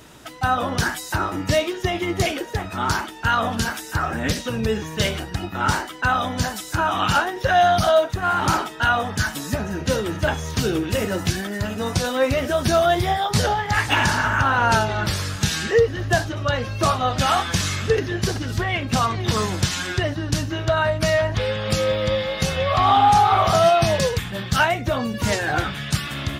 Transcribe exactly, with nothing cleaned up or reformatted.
Oh, oh, take it, take it, take it, take it. Oh, oh, oh, it's a mistake. Oh, oh, oh, I'm so proud. Oh, nothing goes just blue little girl. Don't go again, don't go again, don't go again. Ah, this is just the way it's all about. This is just the rain come through. This is this is my man. Oh, and I don't care.